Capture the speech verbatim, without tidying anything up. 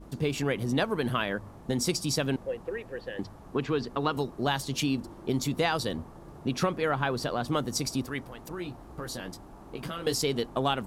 participation rate has never been higher than sixty-seven point three percent, which was a level last achieved in two thousand. The Trump-era high was set last month at sixty-three point three percent. Economists say that a lot of